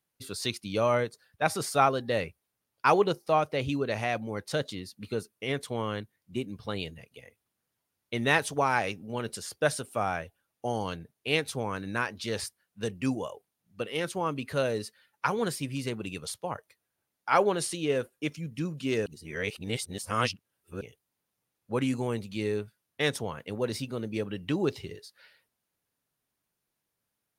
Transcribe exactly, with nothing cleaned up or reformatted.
for sixty yards. That's a solid day. I would have thought that he would have had more touches because Antoine didn't play in that game. And that's why I wanted to specify on Antoine and not just the duo, but Antoine, because I want to see if he's able to give a spark. I want to see if, if you do give, what are you going to give Antoine? And what is he going to be able to do with his?